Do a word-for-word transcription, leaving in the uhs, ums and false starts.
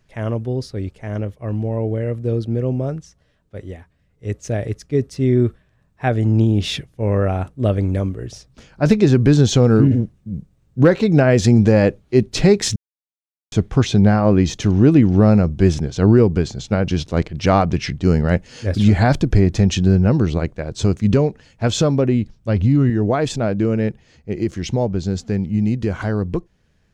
accountable, so you kind of are more aware of those middle months. But yeah, it's uh, it's good to have a niche for uh, loving numbers. I think as a business owner, mm-hmm. recognizing that it takes of personalities to really run a business, a real business, not just like a job that you're doing, right? That's you have to pay attention to the numbers like that. So if you don't have somebody like you or your wife's not doing it, if you're a small business, then you need to hire a book.